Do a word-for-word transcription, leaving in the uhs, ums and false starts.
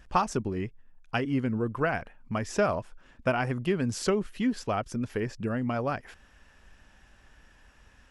Possibly, I even regret, myself, that I have given so few slaps in the face during my life.